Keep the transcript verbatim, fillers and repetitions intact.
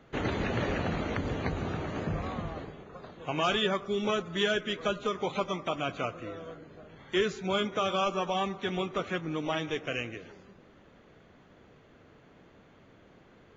हमारी हुकूमत VIP culture को खत्म करना चाहती है। इस मुहिम का आगाज अवाम के मुंतखब नुमाइंदे करेंगे।